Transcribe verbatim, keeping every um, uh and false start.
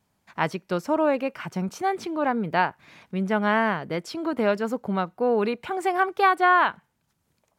아직도 서로에게 가장 친한 친구랍니다. 민정아, 내 친구 되어줘서 고맙고 우리 평생 함께하자.